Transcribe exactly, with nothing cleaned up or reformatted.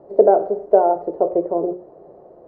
Just about to start a topic on